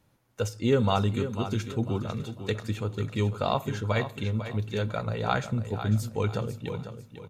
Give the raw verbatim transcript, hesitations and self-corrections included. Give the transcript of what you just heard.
Das ehemalige Britisch-Togoland deckt sich heute geografisch weitgehend mit der ghanaischen Provinz Volta-Region.